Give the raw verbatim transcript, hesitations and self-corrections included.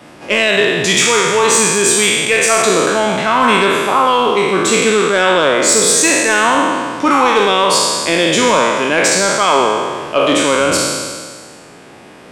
And Detroit Voices this week gets out to Macomb County to follow a particular ballet. So sit down, put away the mouse, and enjoy the next half hour of Detroit Unsung.